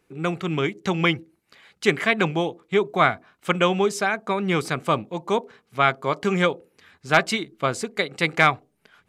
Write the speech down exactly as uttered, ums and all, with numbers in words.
nông thôn mới thông minh, triển khai đồng bộ, hiệu quả, phấn đấu mỗi xã có nhiều sản phẩm ô cốp và có thương hiệu, giá trị và sức cạnh tranh cao,